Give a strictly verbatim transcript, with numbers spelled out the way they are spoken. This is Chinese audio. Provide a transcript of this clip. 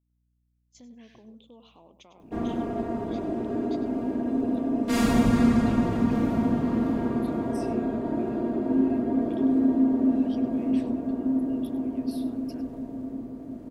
现在工作好找吗？